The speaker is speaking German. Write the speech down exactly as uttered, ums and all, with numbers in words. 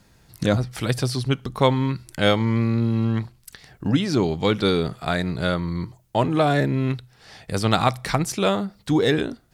Ja. Vielleicht hast du es mitbekommen. Ähm, Rezo wollte ein ähm, Online, ja, so eine Art Kanzler-Duell